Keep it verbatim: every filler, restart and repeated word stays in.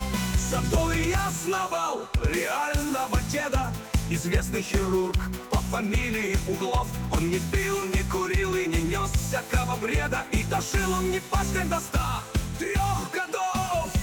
Садовый я основал, реального деда, известный хирург по фамилии Углов. Он не пил, не курил и не нес всякого бреда, и дожил он не пачкой до ста трех годов.